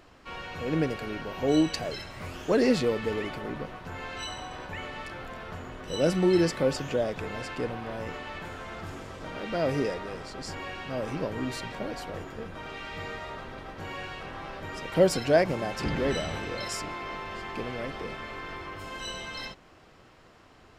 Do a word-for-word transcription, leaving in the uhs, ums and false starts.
Wait a minute, Kariba. Hold tight. What is your ability, Kariba? Okay, let's move this Cursed Dragon. Let's get him right. Right about here, I guess. Just, no, he gonna lose some points right there. So Cursed Dragon not too great out here, I see. Let's get him right there.